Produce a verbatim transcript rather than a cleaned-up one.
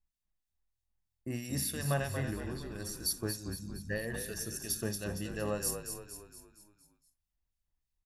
E isso é maravilhoso, essas coisas do universo, essas questões da vida, elas